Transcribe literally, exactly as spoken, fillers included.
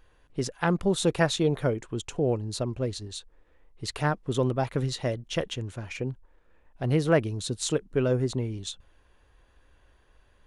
His ample Circassian coat was torn in some places, his cap was on the back of his head, Chechen fashion, and his leggings had slipped below his knees.